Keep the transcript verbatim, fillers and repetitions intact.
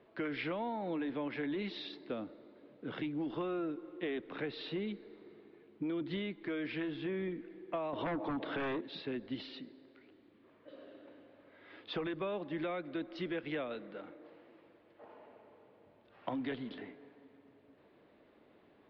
que Jean l'évangéliste, rigoureux et précis, nous dit que Jésus a rencontré ses disciples. Sur les bords du lac de Tibériade, en Galilée.